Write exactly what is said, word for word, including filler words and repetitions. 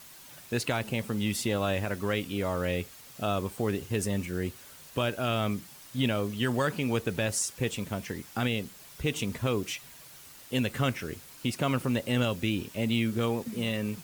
This guy came from U C L A, had a great E R A uh, before the, his injury. But, um, you know, you're working with the best pitching country. I mean, pitching coach in the country. He's coming from the M L B, and you go in